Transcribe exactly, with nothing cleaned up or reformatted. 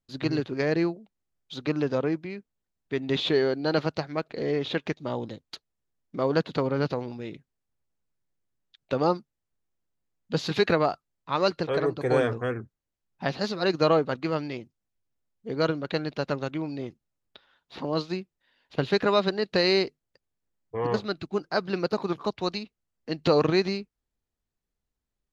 سجل مم. تجاري وسجل ضريبي، بان الش... ان انا فاتح مك... إيه، شركة مقاولات، مقاولات وتوريدات عمومية. تمام. بس الفكرة بقى، عملت حلو الكلام ده الكلام، كله، حلو. هيتحسب عليك ضرايب، هتجيبها منين؟ ايجار المكان اللي انت هتاخده هتجيبه منين؟ فاهم قصدي؟ فالفكرة بقى في ان انت ايه، اه. لازم أن تكون قبل ما تاخد الخطوة دي انت اوريدي